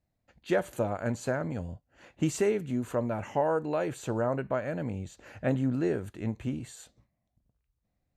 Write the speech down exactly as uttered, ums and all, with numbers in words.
Jephthah and Samuel. He saved you from that hard life surrounded by enemies, and you lived in peace.